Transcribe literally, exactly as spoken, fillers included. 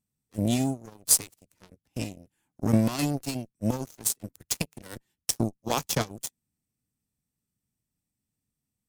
new road safety campaign, reminding motorists in particular to watch out